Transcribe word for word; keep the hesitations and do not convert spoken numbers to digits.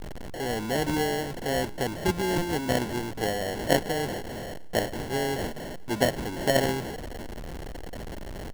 and media and configuring and managing the S S, the best in settings,